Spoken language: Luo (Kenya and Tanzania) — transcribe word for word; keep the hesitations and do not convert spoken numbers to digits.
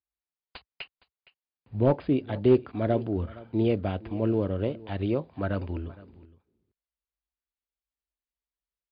Boksi adek marabur nie bath moluorore ariyo marambulu.